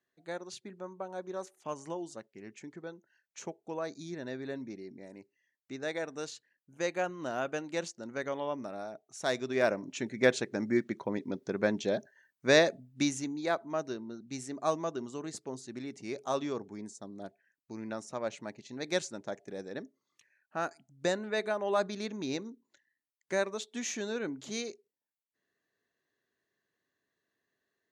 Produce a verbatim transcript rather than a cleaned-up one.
Kardeş bilmem bana biraz fazla uzak gelir. Çünkü ben çok kolay iğrenebilen biriyim yani. Bir de kardeş veganlığa, ben gerçekten vegan olanlara saygı duyarım. Çünkü gerçekten büyük bir commitment'tır bence. Ve bizim yapmadığımız, bizim almadığımız o responsibility'yi alıyor bu insanlar bununla savaşmak için ve gerçekten takdir ederim. Ha, ben vegan olabilir miyim? Kardeş düşünürüm ki